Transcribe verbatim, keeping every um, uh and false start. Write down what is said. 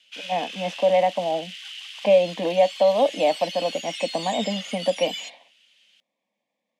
una, mi escuela era como que incluía todo y a fuerza lo tenías que tomar, entonces siento que